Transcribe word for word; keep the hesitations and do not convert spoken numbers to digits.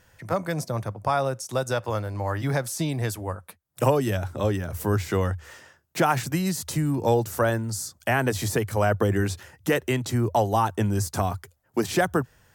Pumpkins, Stone Temple Pilots, Led Zeppelin, and more. You have seen his work. Oh, yeah. Oh, yeah, for sure. Josh, these two old friends and, as you say, collaborators get into a lot in this talk. With Shepherd,